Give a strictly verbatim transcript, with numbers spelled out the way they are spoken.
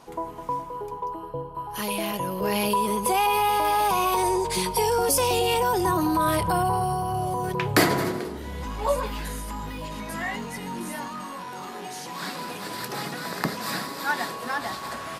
I had a way then, losing it all on my own. Oh my God. Nada, nada.